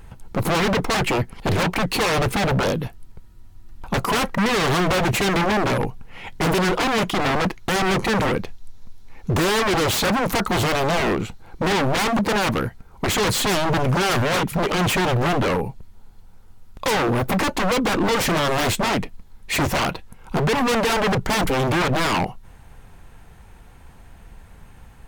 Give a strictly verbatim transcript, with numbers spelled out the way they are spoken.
Before her departure, had helped her carry the feather-bed. A cracked mirror hung by the chamber window, and in an unlucky moment, Anne looked into it. There, with those seven freckles on her nose, more rounded than ever, or so it seemed in the glare of light from the unshaded window. "Oh, I forgot to rub that lotion on last night," she thought. "I'd better run down to the pantry and do it now."